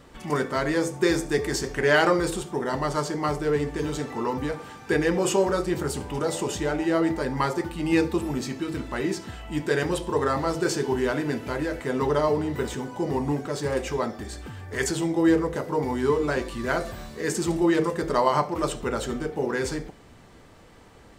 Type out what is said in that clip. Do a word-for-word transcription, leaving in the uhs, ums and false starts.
monetarias desde que se crearon estos programas hace más de veinte años en Colombia. Tenemos obras de infraestructura social y hábitat en más de quinientos municipios del país y tenemos programas de seguridad alimentaria que han logrado una inversión como nunca se ha hecho antes. Este es un gobierno que ha promovido la equidad, este es un gobierno que trabaja por la superación de pobreza y